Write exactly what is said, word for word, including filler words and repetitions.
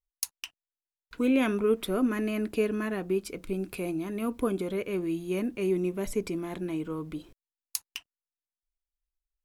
William Ruto, mane en ker mar abich e piny Kenya, ne opuonjore e wi yien e Yunivasiti mar Nairobi.